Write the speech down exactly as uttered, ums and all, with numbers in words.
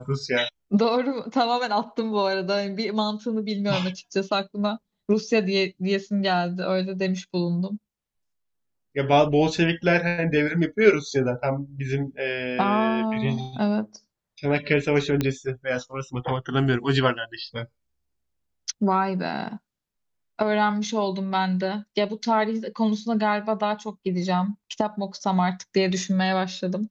Rusya. Doğru. Tamamen attım bu arada. Yani bir mantığını bilmiyorum açıkçası aklıma. Rusya diye diyesim geldi. Öyle demiş bulundum. Ya bazı Bolşevikler hani devrim yapıyor Rusya'da. Tam bizim eee Aa, birinci evet. Çanakkale Savaşı öncesi veya sonrası mı tam hatırlamıyorum. O civarlarda işte. Vay be. Öğrenmiş oldum ben de. Ya bu tarih konusuna galiba daha çok gideceğim. Kitap mı okusam artık diye düşünmeye başladım.